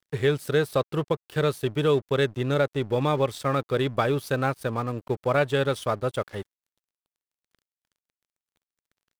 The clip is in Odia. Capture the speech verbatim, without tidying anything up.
ହିଲ୍‌ସରେ ଶତୃ ପକ୍ଷର ଶିବିର ଉପରେ ଦିନରାତି ବୋମାବର୍ଷଣ କରି ବାୟୁସେନା ସେମାନଙ୍କୁ ପରାଜୟର ସ୍ୱାଦ ଚଖାଇ ।